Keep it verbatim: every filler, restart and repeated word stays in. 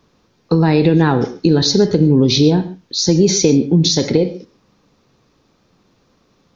L'aeronau i la seva tecnologia seguí sent un secret.